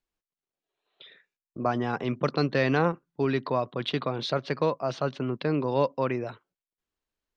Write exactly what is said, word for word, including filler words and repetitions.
Baina inportanteena, publikoa poltsikoan sartzeko azaltzen duten gogo hori da.